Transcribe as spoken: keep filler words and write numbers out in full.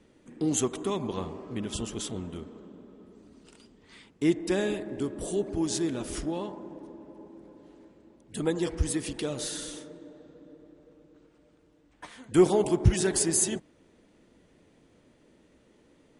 onze octobre mille neuf cent soixante-deux, était de proposer la foi de manière plus efficace, de rendre plus accessible